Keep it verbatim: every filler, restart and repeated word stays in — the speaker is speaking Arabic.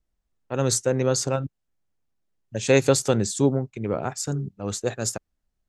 فانا مستني مثلا. انا شايف يا اسطى ان السوق ممكن يبقى احسن لو است- احنا